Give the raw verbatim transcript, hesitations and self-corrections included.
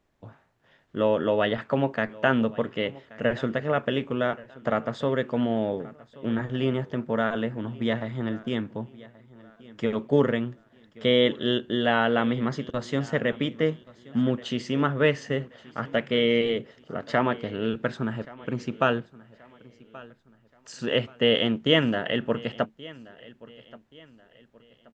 lo, lo vayas como captando, porque resulta que la película trata sobre como unas líneas temporales, unos viajes en el tiempo que ocurren, que l- la, la misma situación se repite muchísimas veces hasta que la chama, que es el personaje principal, s- este, entienda el por qué está